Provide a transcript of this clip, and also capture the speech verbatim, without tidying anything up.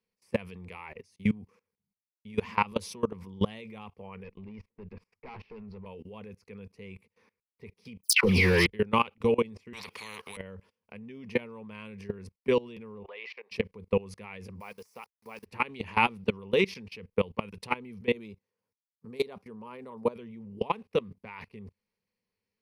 seven guys. You you have a sort of leg up on at least the discussions about what it's going to take to keep from here. You're not going through the part where a new general manager is building a relationship with those guys, and by the by the time you have the relationship built, by the time you've maybe made up your mind on whether you want them back in